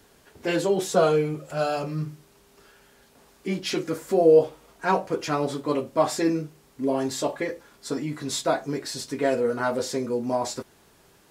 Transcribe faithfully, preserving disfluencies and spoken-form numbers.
There's also um, each of the four output channels have got a bus-in line socket so that you can stack mixers together and have a single master.